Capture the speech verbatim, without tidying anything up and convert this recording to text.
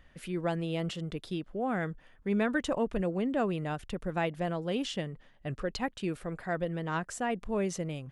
If you run the engine to keep warm, remember to open a window enough to provide ventilation and protect you from carbon monoxide poisoning.